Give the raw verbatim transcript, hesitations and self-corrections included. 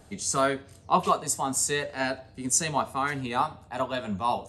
So I've got this one set at, you can see my phone here, at eleven volts.